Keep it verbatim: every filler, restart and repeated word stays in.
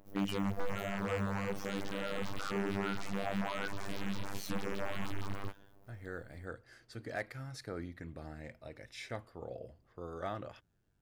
Vision I hear it, I hear it. So at Costco you can buy like a chuck roll for around a